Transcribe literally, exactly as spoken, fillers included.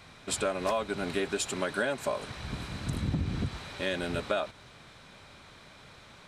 was down in Ogden and gave this to my grandfather. And in about